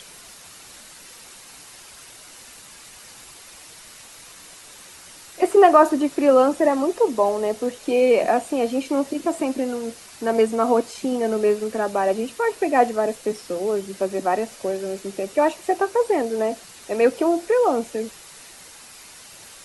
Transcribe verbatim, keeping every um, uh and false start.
Esse negócio de freelancer é muito bom, né? Porque, assim, a gente não fica sempre num- na mesma rotina, no mesmo trabalho. A gente pode pegar de várias pessoas e fazer várias coisas ao mesmo tempo, que eu acho que você tá fazendo, né? É meio que um freelancer.